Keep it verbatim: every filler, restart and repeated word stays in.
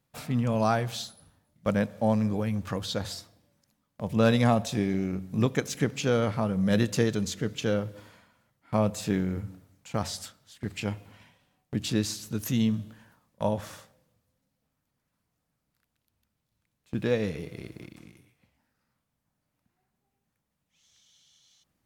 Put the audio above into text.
in your lives, but an ongoing process of learning how to look at Scripture, how to meditate on Scripture, how to trust Scripture, which is the theme of today.